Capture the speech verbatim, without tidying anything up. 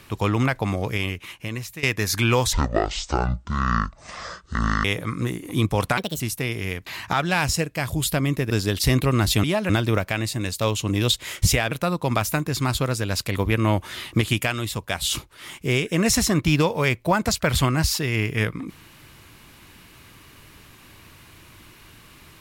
tu columna como eh, en este desglose bastante eh, importante que existe. Eh, habla acerca justamente desde el Centro Nacional de Huracanes en Estados Unidos. Se ha alertado con bastantes más horas de las que el gobierno mexicano hizo caso. Eh, en ese sentido, eh, ¿cuántas personas... Eh, eh,